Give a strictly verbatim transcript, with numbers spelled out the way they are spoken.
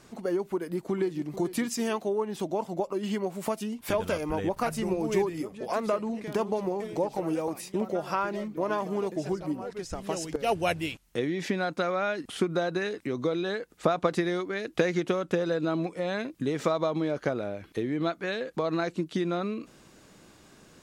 ko ɓe yoppude ɗi kulleji ɗum ko tirsi hen ko woni so gorko goɗɗo yihimo fu fati fewta e ma wakkati mo jooɗi o anda ɗum debbo mo gorko mo yawti ɗum ko hani wona hunde ko hulɓini e wi fina tawa suddade yo golle fa pati rewɓe taykito tele nammu en ley faaba muya kala e wi maɓɓe ɓornaki ki noon